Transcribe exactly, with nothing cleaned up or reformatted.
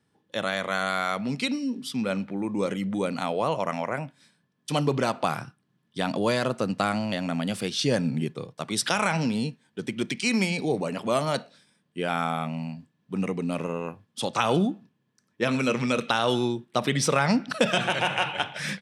era-era mungkin sembilan puluh dua ribuan awal orang-orang cuman beberapa yang aware tentang yang namanya fashion gitu. Tapi sekarang nih, detik-detik ini, wah banyak banget yang bener-bener sok tahu, yang bener-bener tahu tapi diserang.